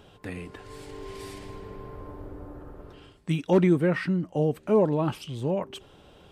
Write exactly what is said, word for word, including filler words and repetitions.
Dead. The audio version of Our Last Resort